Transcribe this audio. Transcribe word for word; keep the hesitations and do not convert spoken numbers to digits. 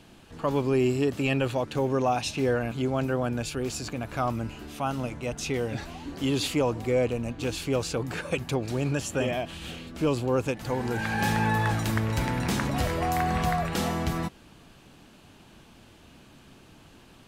Probably at the end of October last year, and you wonder when this race is going to come, and finally it gets here, and you just feel good, and it just feels so good to win this thing. Yeah. It feels worth it totally.